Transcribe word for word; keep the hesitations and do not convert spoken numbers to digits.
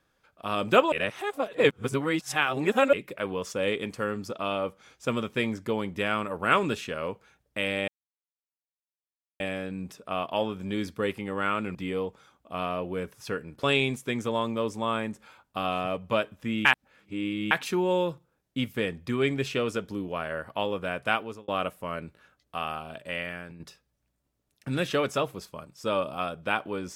Um, double I have a, it was a very challenging, I will say, in terms of some of the things going down around the show and and uh, all of the news breaking around and deal uh, with certain planes, things along those lines. Uh, but the, the actual event, doing the shows at Blue Wire, all of that, that was a lot of fun. Uh, and and the show itself was fun. So uh, that was